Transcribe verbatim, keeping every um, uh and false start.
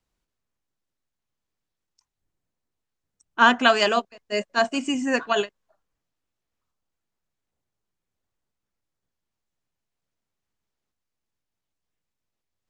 Ah, Claudia López, esta, sí, sí, sí, sé cuál es.